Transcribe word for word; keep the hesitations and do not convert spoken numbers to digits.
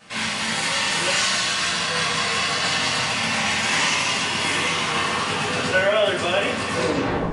What's there early, buddy?